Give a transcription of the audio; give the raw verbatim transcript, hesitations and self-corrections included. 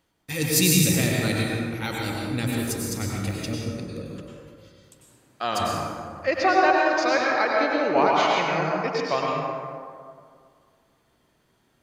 I had seasons ahead, and I didn't have like Netflix at the time to catch up with it. But um, it's on Netflix. I'd, I'd give it a watch. You know, it's funny.